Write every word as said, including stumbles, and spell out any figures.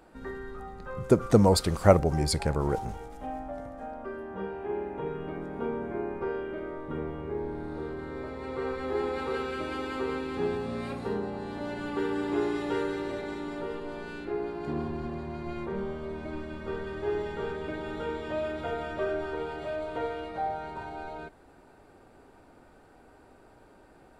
The, the most incredible music ever written.